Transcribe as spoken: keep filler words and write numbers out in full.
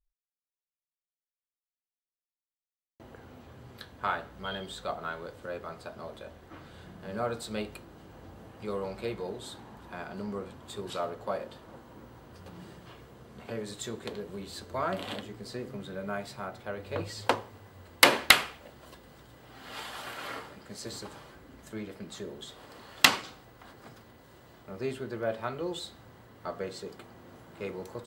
Hi, my name is Scott and I work for A-Band Technology. Now, in order to make your own cables, uh, a number of tools are required. Here is a toolkit that we supply. As you can see, it comes in a nice hard carry case. It consists of three different tools. Now, these with the red handles are basic cable cutters.